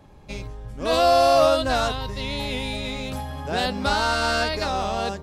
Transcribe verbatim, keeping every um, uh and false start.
No, nothing that my God